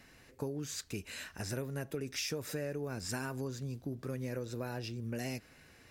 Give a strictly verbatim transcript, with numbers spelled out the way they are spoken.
kousky a zrovna tolik šoférů a závozníků pro ně rozváží mléko.